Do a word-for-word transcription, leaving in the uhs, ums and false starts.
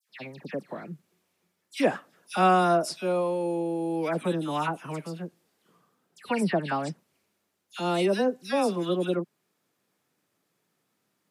It's good for him. Yeah. Uh, so I put in a lot. How much was it? Twenty-seven dollars. Uh, yeah, that, that was a little bit of.